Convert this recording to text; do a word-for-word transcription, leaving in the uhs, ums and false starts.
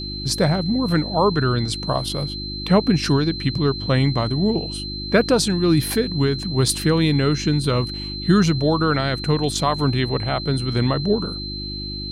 is to have more of an arbiter in this process to help ensure that people are playing by the rules. That doesn't really fit with Westphalian notions of, here's a border and I have total sovereignty of what happens within my border.